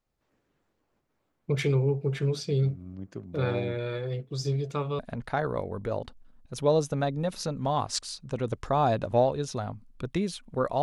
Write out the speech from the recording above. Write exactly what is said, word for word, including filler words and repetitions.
Continuo, continuo sim. Muito bom. É, inclusive estava and Cairo were built, as well as the magnificent mosques that are the pride of all Islam. But these were all